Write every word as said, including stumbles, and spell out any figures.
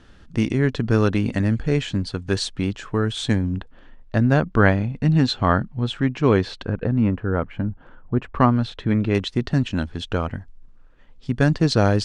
The irritability and impatience of this speech were assumed, and that Bray, in his heart, was rejoiced at any interruption which promised to engage the attention of his daughter. He bent his eyes